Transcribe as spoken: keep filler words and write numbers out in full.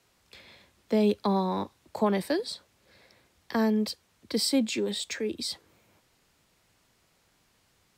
They are conifers and deciduous trees.